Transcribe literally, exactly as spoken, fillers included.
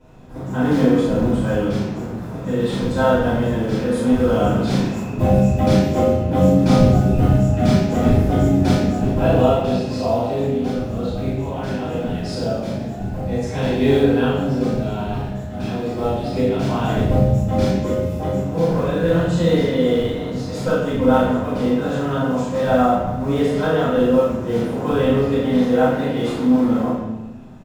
A mí me gusta mucho el, el escuchar también el, el sonido de la noche. I love just the solitude. You know, most people aren't out at night, so it's kind of you, the mountains, and uh, I always love just getting up high. Oh, el de noche es particular, ¿no? Porque entras en una atmósfera muy extraña alrededor del foco de luz que tienes delante, que es tu mundo, ¿no?